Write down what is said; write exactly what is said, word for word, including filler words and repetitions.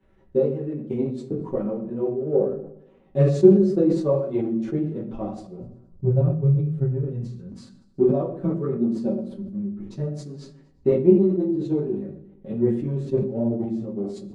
They had engaged the crown in a war. As soon as they saw a retreat impossible, without waiting for new incidents, without covering themselves with new pretenses, they immediately deserted him and refused him all reasonable support.